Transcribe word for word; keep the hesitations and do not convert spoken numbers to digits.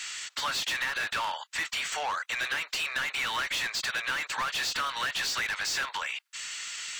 plus Janata Dal, fifty-four, in the nineteen ninety elections to the ninth Rajasthan Legislative Assembly.